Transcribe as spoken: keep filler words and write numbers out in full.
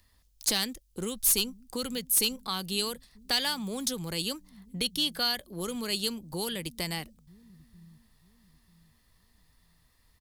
சந்த், ரூப் சிங், குர்மித் சிங் ஆகியோர் தலா மூன்று முறையும், டிக்கி கார் ஒரு முறையும் கோல் அடித்தனர்.